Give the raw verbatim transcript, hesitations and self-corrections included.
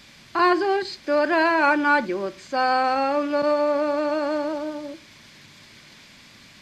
az ostorán nagyot szállott.